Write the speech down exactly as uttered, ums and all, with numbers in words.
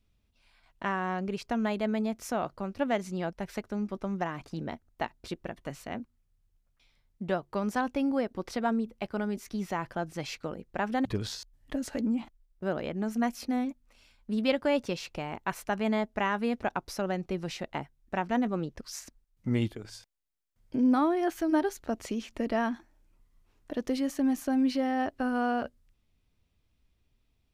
A když tam najdeme něco kontroverzního, tak se k tomu potom vrátíme. Tak připravte se. Do konzultingu je potřeba mít ekonomický základ ze školy, pravda? Rozhodně. Bylo jednoznačné. Výběrko je těžké a stavěné právě pro absolventy V Š E. Pravda nebo mýtus? Mýtus. No, já jsem na rozpacích teda, protože si myslím, že uh,